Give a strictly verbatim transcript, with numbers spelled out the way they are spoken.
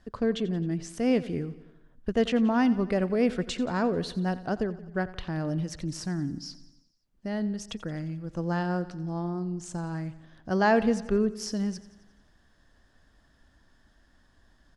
the clergyman may say of you, but that your mind will get away for two hours from that other reptile and his concerns. Then Mister Gray, with a loud, long sigh, allowed his boots and his